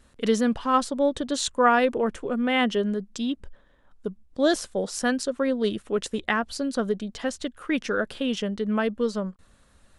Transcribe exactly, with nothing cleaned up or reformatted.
It is impossible to describe or to imagine the deep, the blissful sense of relief which the absence of the detested creature occasioned in my bosom.